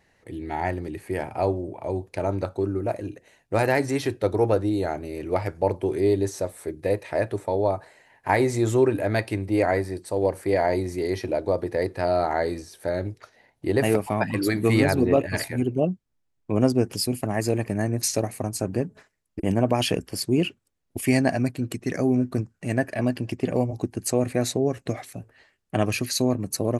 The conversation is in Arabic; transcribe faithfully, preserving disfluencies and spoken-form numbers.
المعالم اللي فيها او او الكلام ده كله. لا ال... الواحد عايز يعيش التجربة دي. يعني الواحد برضو ايه لسه في بداية حياته، فهو عايز يزور الاماكن دي، عايز يتصور فيها، عايز يعيش الاجواء بتاعتها، عايز فاهم يلف ايوه حبة فاهم قصدك. حلوين فيها بمناسبه من بقى التصوير الاخر. ده، بمناسبه التصوير، فانا عايز اقول لك ان انا نفسي اروح فرنسا بجد، لان انا بعشق التصوير. وفي هنا اماكن كتير قوي ممكن، هناك اماكن كتير قوي ممكن تتصور فيها صور تحفه. انا بشوف صور متصوره